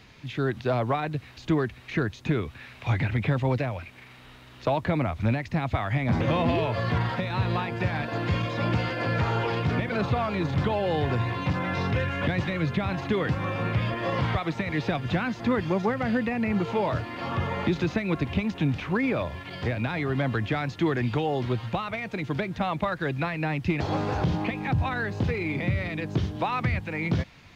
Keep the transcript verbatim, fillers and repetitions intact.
Shirts, uh, Rod Stewart shirts, too. Boy, I got to be careful with that one. It's all coming up in the next half hour. Hang on. Oh, hey, I like that. Maybe the song is Gold. The guy's name is Jon Stewart. You're probably saying to yourself, Jon Stewart, where, where have I heard that name before? Used to sing with the Kingston Trio. Yeah, now you remember Jon Stewart and Gold with Bob Anthony for Big Tom Parker at nine nineteen. K F R C, and it's Bob Anthony.